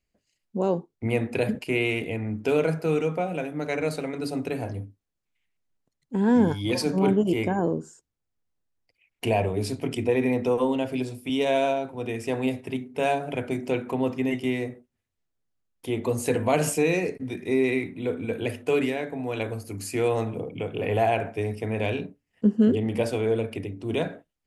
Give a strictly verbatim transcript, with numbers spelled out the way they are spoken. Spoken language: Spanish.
Wow. Mientras que en todo el resto de Europa la misma carrera solamente son tres años. Ah, Y como eso es que más porque, dedicados. claro, eso es porque Italia tiene toda una filosofía, como te decía, muy estricta respecto al cómo tiene que, que conservarse de- eh, lo- lo- la historia, como la construcción, lo- lo- el arte en general. Yo Ujú. en mi caso veo la arquitectura.